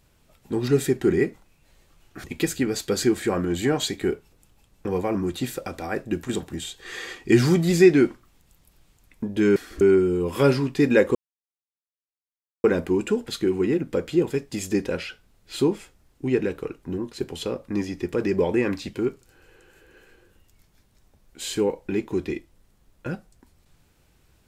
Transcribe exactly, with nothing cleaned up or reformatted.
Donc je le fais peler, et qu'est-ce qui va se passer au fur et à mesure, c'est que on va voir le motif apparaître de plus en plus. Et je vous disais de, de euh, rajouter de la colle un peu autour, parce que vous voyez, le papier, en fait, il se détache, sauf où il y a de la colle. Donc c'est pour ça, n'hésitez pas à déborder un petit peu sur les côtés. Hein?